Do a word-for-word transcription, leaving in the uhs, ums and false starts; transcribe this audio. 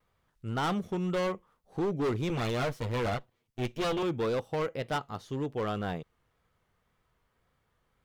নাম সুন্দৰ সুগঢ়ি মায়াৰ চেহেৰাত এতিয়ালৈ বয়সৰ এটা আঁচোৰো পৰা নাই।